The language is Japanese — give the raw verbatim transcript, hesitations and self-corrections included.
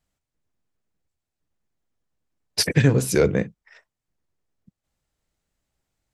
疲れますよね。